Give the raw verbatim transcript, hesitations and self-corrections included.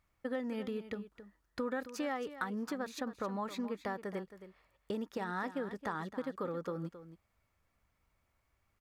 നേടിയിട്ടും തുടർച്ചയായി അഞ്ചു വർഷം പ്രൊമോഷൻ കിട്ടാത്തതിൽ എനിക്ക് ആകെ ഒരു താല്പര്യക്കുറവ് തോന്നി.